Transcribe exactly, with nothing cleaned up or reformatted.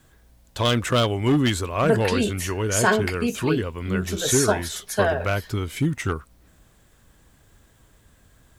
time travel movies that I've always enjoyed. Actually, there are three of them. There's a series, like Back to the Future.